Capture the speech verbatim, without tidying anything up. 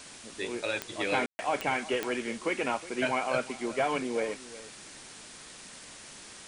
I, don't think I, can't, I can't get rid of him quick enough, but he won't, I don't think he'll go anywhere.